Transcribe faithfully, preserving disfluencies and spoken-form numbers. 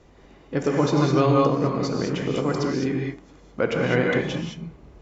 If the horse is unwell, don't arrange for the horse to receive veterinary attention.